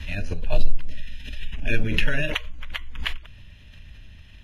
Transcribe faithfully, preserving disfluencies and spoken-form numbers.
That's a puzzle. And we turn it